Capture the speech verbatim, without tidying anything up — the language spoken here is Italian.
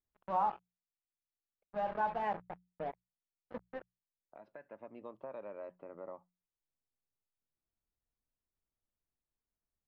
Qua, terra aperta. Aspetta, fammi contare le lettere però.